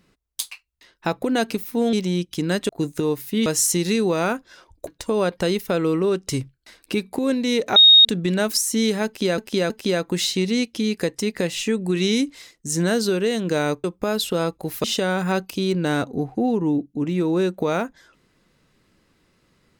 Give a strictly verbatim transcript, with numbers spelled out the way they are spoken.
Hakuna kifungu kinachokudhoofishwa kutoa taifa lolote, kikundi au mtu binafsi haki ya, haki ya, haki ya kushiriki katika shughuli zinazolenga kupaswa kufisha haki na uhuru uliowekwa